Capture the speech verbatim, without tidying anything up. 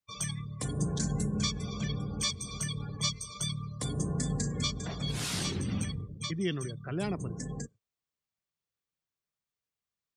இது என்னுடைய கல்யாண பரிசு.